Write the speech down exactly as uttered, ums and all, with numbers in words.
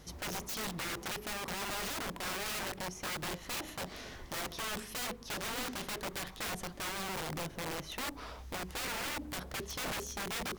dispositif de téléphone grand danger, donc en lien avec le C A D F F, euh, qui ont fait, qui remontent en fait au parquet un certain nombre d'informations. On peut, nous, par Cotia, décider de